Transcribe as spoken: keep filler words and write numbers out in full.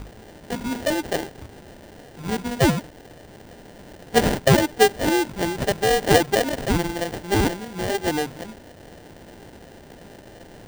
If you open, you do that. The space is open to those identifying as women, no religion.